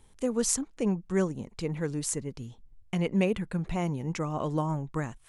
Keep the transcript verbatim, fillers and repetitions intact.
There was something brilliant in her lucidity, and it made her companion draw a long breath.